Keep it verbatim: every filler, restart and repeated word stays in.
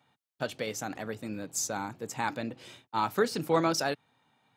touch base on everything that's uh, that's happened. Uh, first and foremost, I